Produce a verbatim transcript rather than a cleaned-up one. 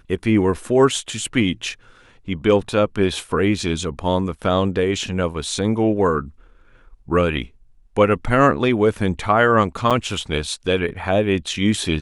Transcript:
If he were forced to speech, he built up his phrases upon the foundation of a single word, ruddy, but apparently with entire unconsciousness that it had its uses